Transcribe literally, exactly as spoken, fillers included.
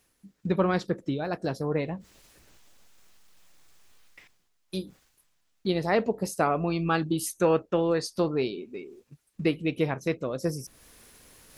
de forma despectiva a la clase obrera. Y, y en esa época estaba muy mal visto todo esto de, de, de, de quejarse de todo ese sistema.